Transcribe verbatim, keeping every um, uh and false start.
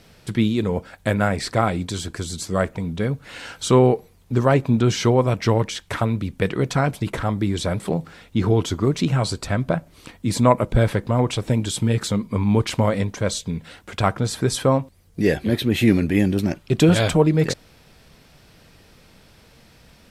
to be, you know, a nice guy. He does it because it's the right thing to do. So the writing does show that George can be bitter at times, and he can be resentful. He holds a grudge. He has a temper. He's not a perfect man, which I think just makes him a much more interesting protagonist for this film. Yeah, makes him a human being, doesn't it? It does. Yeah. It totally makes. Yeah.